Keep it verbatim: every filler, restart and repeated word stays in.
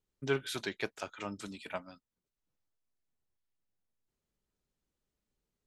힘들 수도 있겠다. 그런 분위기라면.